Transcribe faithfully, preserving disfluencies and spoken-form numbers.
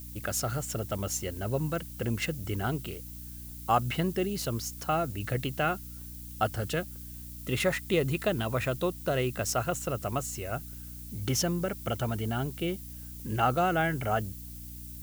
एकसहस्रतमस्य नवम्बर् त्रिंशत् दिनाङ्के आभ्यन्तरी संस्था विघटिता अथ च त्रिषष्ट्यधिकनवशतोत्तरैकसहस्रतमस्य डिसेम्बर् प्रथमदिनाङ्के नागाल्याण्ड् राज्